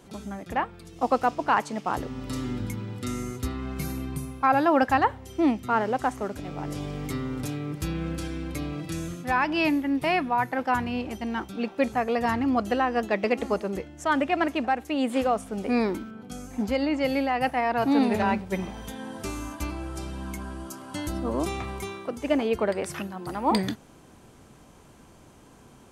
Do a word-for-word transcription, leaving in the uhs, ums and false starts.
వేసుకుంటున్నాం. ఇక్కడ ఒక కప్పు కాచిన పాలు. పాలలో ఉడకాలా? పాలలో కాస్త ఉడకనివ్వాలి. రాగి ఏంటంటే వాటర్ కానీ ఏదైనా లిక్విడ్ తగలగానే ముద్దలాగా గడ్డగట్టిపోతుంది. సో అందుకే మనకి బర్ఫీ ఈజీగా వస్తుంది. జెల్లీ జెల్లీ లాగా తయారవుతుంది రాగి పిండి. సో కొద్దిగా నెయ్యి కూడా వేసుకుందాం మనము.